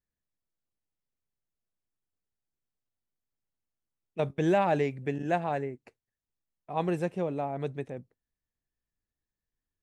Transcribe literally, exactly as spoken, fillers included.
طب بالله عليك، بالله عليك، عمرو زكي ولا عماد متعب؟